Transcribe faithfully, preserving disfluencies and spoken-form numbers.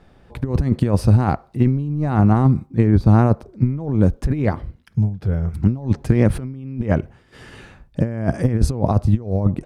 Och då tänker jag så här. I min hjärna är det så här att noll tre noll tre för min del eh, är det så att jag